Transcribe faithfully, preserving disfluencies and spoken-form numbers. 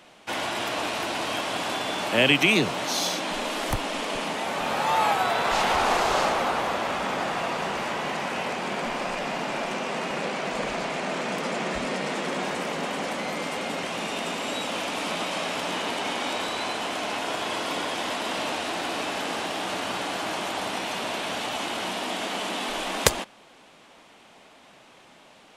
And he deals.